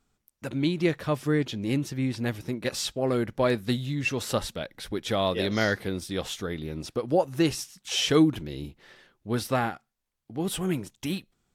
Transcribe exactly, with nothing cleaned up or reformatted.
the media coverage and the interviews and everything gets swallowed by the usual suspects, which are yes. the Americans, the Australians. But what this showed me was that world swimming's deep.